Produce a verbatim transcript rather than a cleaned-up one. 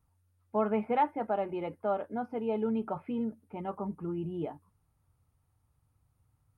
Por desgracia para el director, no sería el único film que no concluiría.